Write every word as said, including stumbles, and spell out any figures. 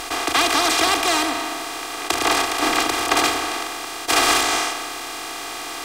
I call shotgun.